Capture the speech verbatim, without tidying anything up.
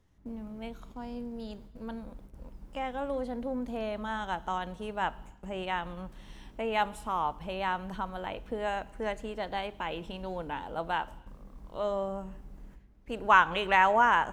ยังไม่ค่อยมีมันแกก็รู้ฉันทุ่มเทมากอะตอนที่แบบพยายามพยายามสอบพยายามทำอะไรเพื่อเพื่อที่จะได้ไปที่นู่นอะแล้วแบบเออผิดหวังอีกแล้วอะ